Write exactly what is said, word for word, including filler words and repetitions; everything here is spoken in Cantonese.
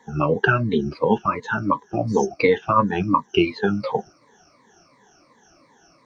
某間連鎖快餐麥當勞嘅花名麥記雙桃